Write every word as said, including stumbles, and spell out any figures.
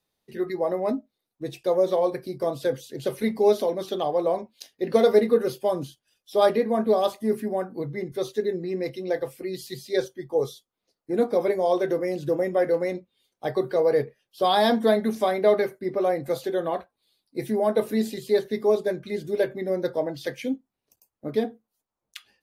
Security one oh one, which covers all the key concepts. It's a free course, almost an hour long. It got a very good response. So I did want to ask you if you want would be interested in me making like a free C C S P course, you know, covering all the domains, domain by domain. I could cover it. So I am trying to find out if people are interested or not. If you want a free C C S P course, then please do let me know in the comment section. Okay.